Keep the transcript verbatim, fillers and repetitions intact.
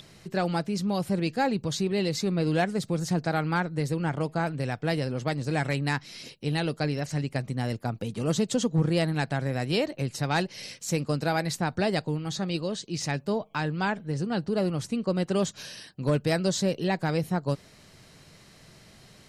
Traumatismo cervical y posible lesión medular después de saltar al mar desde una roca de la playa de los Baños de la Reina en la localidad alicantina del Campello. Los hechos ocurrían en la tarde de ayer. El chaval se encontraba en esta playa con unos amigos y saltó al mar desde una altura de unos cinco metros, golpeándose la cabeza con